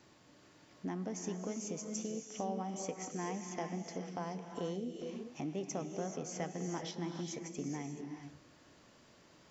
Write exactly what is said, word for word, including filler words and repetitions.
Number sequence is T four one six nine seven two five A and date of birth is seventh March nineteen sixty-nine.